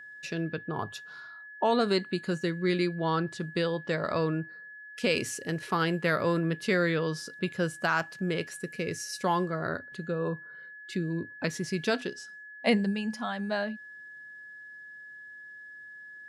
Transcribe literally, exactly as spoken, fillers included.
but not all of it, because they really want to build their own case and find their own materials, because that makes the case stronger to go to I C C judges. In the meantime, uh,